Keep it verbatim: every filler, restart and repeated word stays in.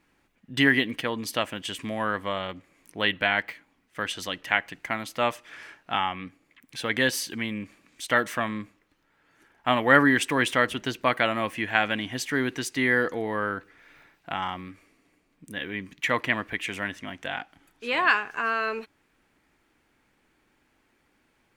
deer getting killed and stuff, and it's just more of a laid back versus like tactic kind of stuff. Um, so I guess, I mean, start from, I don't know, wherever your story starts with this buck. I don't know if you have any history with this deer or um, I mean, trail camera pictures or anything like that. So. Yeah. Um,